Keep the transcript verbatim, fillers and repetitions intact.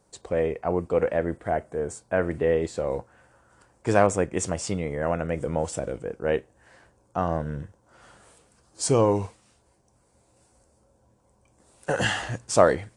play. I would go to every practice every day. So, because I was like, it's my senior year. I want to make the most out of it, right? Um, so, sorry.